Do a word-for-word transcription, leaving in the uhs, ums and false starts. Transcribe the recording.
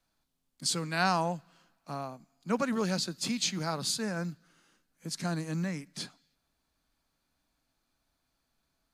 And so now, uh, nobody really has to teach you how to sin. It's kind of innate.